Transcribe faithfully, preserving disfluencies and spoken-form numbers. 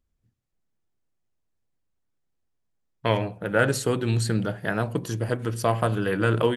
اه الهلال السعودي الموسم ده، يعني انا ما كنتش بحب بصراحه الهلال قوي